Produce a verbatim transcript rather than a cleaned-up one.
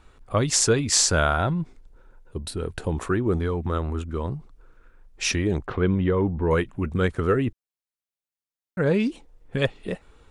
"I say, Sam," observed Humphrey when the old man was gone, "she and Clym Yeobright would make a very... eh?"